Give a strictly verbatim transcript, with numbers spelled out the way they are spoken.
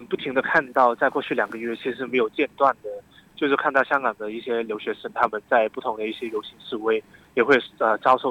不停的看到在过去两个月其实没有间断的，就是看到香港的一些留学生他们在不同的一些游行示威也会呃遭受